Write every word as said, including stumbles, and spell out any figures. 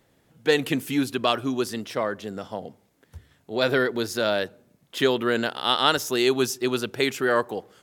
been confused about who was in charge in the home, whether it was uh, children. Honestly, it was it was a patriarchal